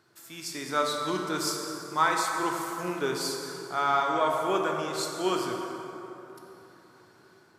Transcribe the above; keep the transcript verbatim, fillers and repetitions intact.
Difíceis, as lutas mais profundas. Ah, o avô da minha esposa,